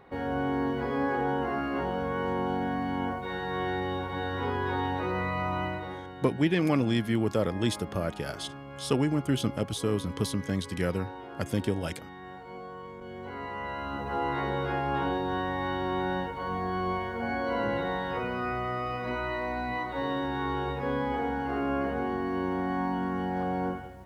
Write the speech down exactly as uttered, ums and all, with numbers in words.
But we didn't want to leave you without at least a podcast. So we went through some episodes and put some things together. I think you'll like them.